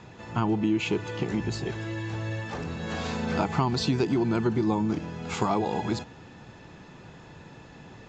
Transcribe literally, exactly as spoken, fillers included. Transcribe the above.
I will be your ship to carry you to safety. I promise you that you will never be lonely, for I will always be.